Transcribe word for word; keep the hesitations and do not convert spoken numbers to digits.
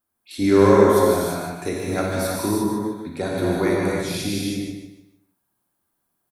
He rose and, taking up his crook, began to wave at the sheep.